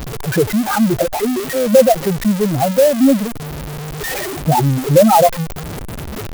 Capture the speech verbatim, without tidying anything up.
وشايفين عنده فتحين بدأ تنفيذ النهارده بيجري. يعني اللي انا اعرفه